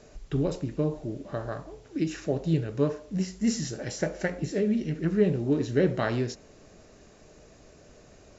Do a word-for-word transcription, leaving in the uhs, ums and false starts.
towards people who are age forty and above. This this is a accept fact. It's every everywhere in the world is very biased.